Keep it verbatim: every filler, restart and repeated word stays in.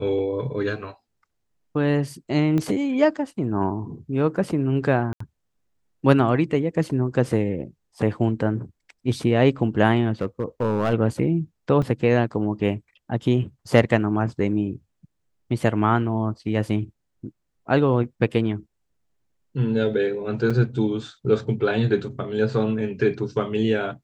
o, o ya no. Pues en sí ya casi no. Yo casi nunca, bueno, ahorita ya casi nunca se, se juntan. Y si hay cumpleaños o, co- o algo así, todo se queda como que aquí, cerca nomás de mi, mis hermanos y así. Algo pequeño. Mm, Ya veo. Entonces tus, los cumpleaños de tu familia son entre tu familia